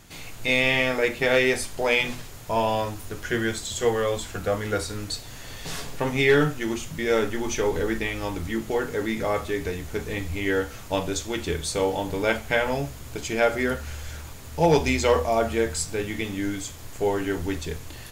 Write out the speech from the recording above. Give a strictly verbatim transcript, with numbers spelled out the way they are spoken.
And like I explained on the previous tutorials for dummy lessons, from here you will be uh, you will show everything on the viewport, every object that you put in here on this widget. So on the left panel that you have here, all of these are objects that you can use for your widget.